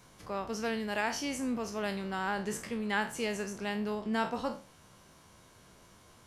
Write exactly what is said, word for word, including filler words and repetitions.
O pozwoleniu na rasizm, pozwoleniu na dyskryminację ze względu na pochod...